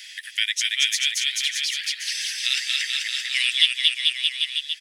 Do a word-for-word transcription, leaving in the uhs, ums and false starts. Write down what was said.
Acrobatics, acrobatics, acrobatics, acrobatics.